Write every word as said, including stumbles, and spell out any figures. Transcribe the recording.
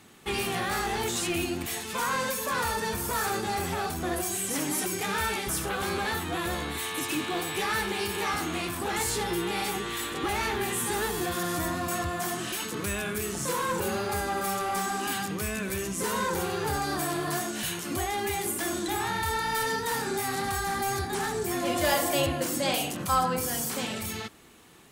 Father, Father, Father, help us. Send some guidance from above. These people got me, got me questioning. Where is the love? Where is the love? Where is the love? Where is the love? It just ain't the same. Always unchanged.